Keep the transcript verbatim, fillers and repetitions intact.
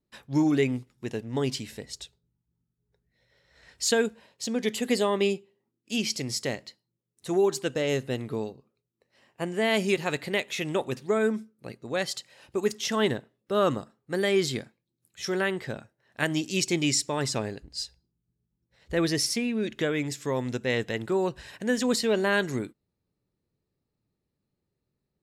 ruling with a mighty fist. So Samudra took his army east instead, towards the Bay of Bengal, and there he'd have a connection not with Rome, like the West, but with China, Burma, Malaysia, Sri Lanka, and the East Indies Spice Islands. There was a sea route going from the Bay of Bengal, and there's also a land route.